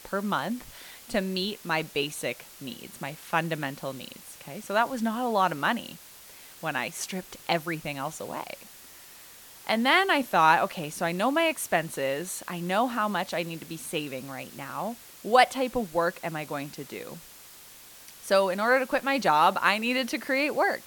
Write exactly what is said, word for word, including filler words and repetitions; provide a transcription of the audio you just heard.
per month to meet my basic needs, my fundamental needs. Okay, so that was not a lot of money when I stripped everything else away. And then I thought, okay, so I know my expenses. I know how much I need to be saving right now. What type of work am I going to do? So in order to quit my job, I needed to create work.